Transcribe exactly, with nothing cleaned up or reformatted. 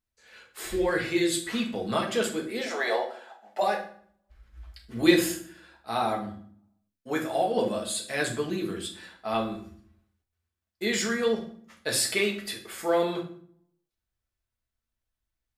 for his people, not just with Israel, but with um, with all of us as believers. Um, Israel escaped from